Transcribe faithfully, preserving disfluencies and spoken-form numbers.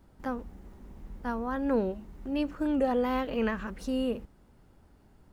แต่แต่ว่าหนูนี่เพิ่งเดือนแรกเองนะคะพี่